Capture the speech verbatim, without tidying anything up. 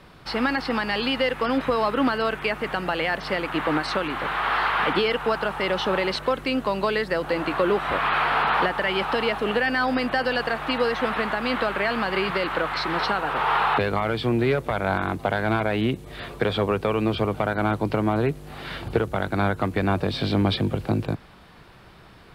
Semana a semana el líder con un juego abrumador que hace tambalearse al equipo más sólido. Ayer cuatro a cero sobre el Sporting con goles de auténtico lujo. La trayectoria azulgrana ha aumentado el atractivo de su enfrentamiento al Real Madrid del próximo sábado. Ahora es un día para, para ganar allí, pero sobre todo no solo para ganar contra el Madrid, pero para ganar el campeonato, eso es lo más importante.